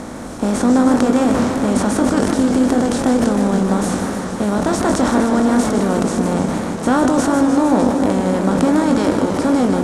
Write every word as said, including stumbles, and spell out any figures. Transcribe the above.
えー、そんなわけで、えー、早速聴いていただきたいと思います。えー、私たちハルモニアステルはですね、ザードさんの、えー、負けないでを去年の